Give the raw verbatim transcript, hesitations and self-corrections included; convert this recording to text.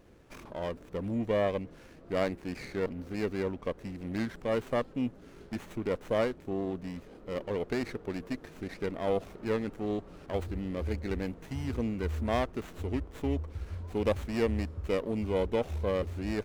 Und der Mu waren, die eigentlich einen sehr, sehr lukrativen Milchpreis hatten, bis zu der Zeit, wo die äh, europäische Politik sich dann auch irgendwo aus dem Reglementieren des Marktes zurückzog, sodass wir mit äh, unserer doch äh, sehr